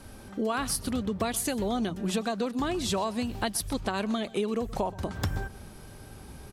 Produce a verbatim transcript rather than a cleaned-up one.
O astro do Barcelona, o jogador mais jovem a disputar uma Eurocopa.